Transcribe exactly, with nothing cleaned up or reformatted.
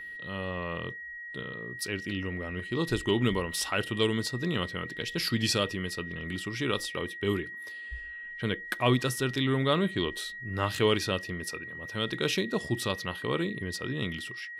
წერტილი რომ განვიხილოთ, ეს გვეუბნება რომ საერთოდ არ უმეცადინია მათემატიკაში და შვიდი საათი იმეცადინა ინგლისურში, რაც რა ვიცი, ბევრია. შემდეგ კავიტას წერტილი რომ განვიხილოთ, ნახევარი საათი იმეცადინა მათემატიკაში და ხუთ საათ ნახევარი იმეცადინა ინგლისურში.